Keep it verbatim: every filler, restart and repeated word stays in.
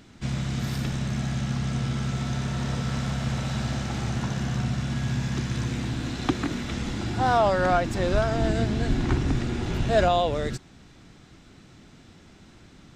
Alrighty then, it all works.